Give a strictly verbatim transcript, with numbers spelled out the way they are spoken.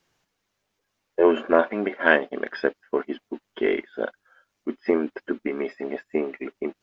There was nothing behind him except for his bookcase, which seemed to be missing a single important